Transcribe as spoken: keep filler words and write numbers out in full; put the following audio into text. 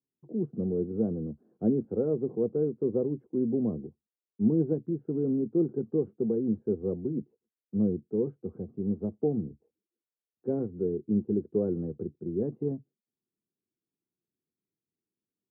вкусному экзамену они сразу хватаются за ручку и бумагу. Мы записываем не только то, что боимся забыть, но и то, что хотим запомнить. Каждое интеллектуальное предприятие